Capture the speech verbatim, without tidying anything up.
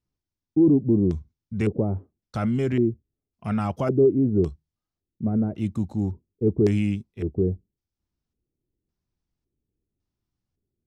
Urukpuru dịkwa ka mmiri ọ na-akwado izo mana ikuku ekweghị ekwe.